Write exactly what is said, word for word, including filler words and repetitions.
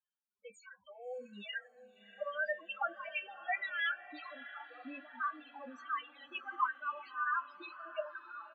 ดิฉันโอ้ยเนี่ยเออแต่มีคนใช้ในมือด้วยนะมีคนขาวมีบ้างมีคนใช้มีคนถอดรองเท้ามีคนยก